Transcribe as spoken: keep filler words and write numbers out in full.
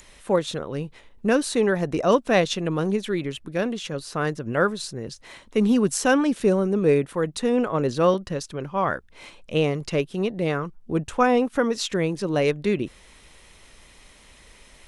Fortunately, no sooner had the old-fashioned among his readers begun to show signs of nervousness than he would suddenly feel in the mood for a tune on his Old Testament harp, and, taking it down, would twang from its strings a lay of duty.